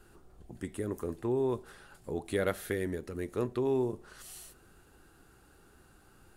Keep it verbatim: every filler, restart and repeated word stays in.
O pequeno cantou, o que era fêmea também cantou.